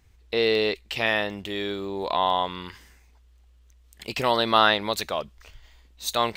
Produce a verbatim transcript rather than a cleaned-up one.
it can do, um, it can only mine, what's it called? Stone